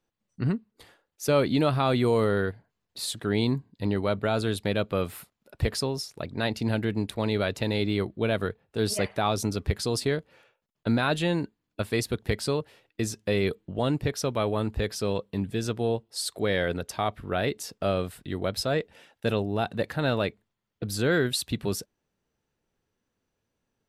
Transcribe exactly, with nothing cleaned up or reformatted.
Mm-hmm. So you know how your screen in your web browser is made up of pixels, like nineteen twenty by ten eighty or whatever. There's yeah. like thousands of pixels here. Imagine a Facebook pixel is a one pixel by one pixel invisible square in the top right of your website that al- that kind of like observes people's